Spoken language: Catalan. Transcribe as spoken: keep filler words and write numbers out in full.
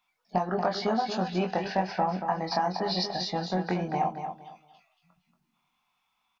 L'agrupació va sorgir per fer front a les altres estacions del Pirineu.